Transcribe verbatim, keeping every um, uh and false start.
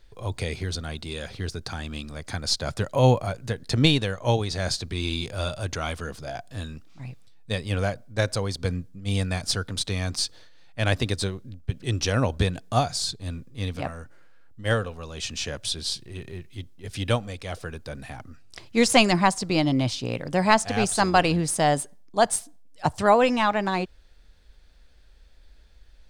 okay, here's an idea, here's the timing, that kind of stuff. There, oh, uh, there, to me, there always has to be a, a driver of that, and right. that you know that that's always been me in that circumstance, and I think it's a in general been us in, in even yep. our marital relationships. Is it, it, if you don't make effort, it doesn't happen. You're saying there has to be an initiator. There has to Absolutely. be somebody who says, "Let's uh, throwing out an idea."